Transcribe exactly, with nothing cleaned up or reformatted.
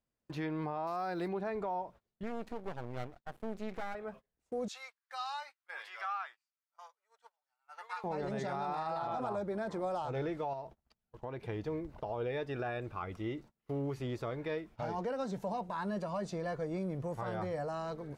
完全唔係，你冇聽過 YouTube 嘅紅人阿夫之佳咩？夫之佳咩？夫之佳哦 ，YouTube 紅人影相啊嘛。嗱，今日裏邊咧仲有嗱，我哋呢個我哋其中代理一隻靚牌子富士相機。係，我記得嗰時復刻版咧就開始咧，佢已經 improve 翻啲嘢啦。